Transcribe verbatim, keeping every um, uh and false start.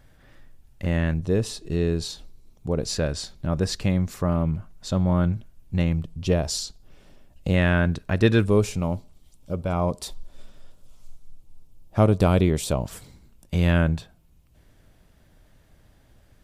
And this is what it says. Now, this came from someone named Jess. And I did a devotional about how to die to yourself. And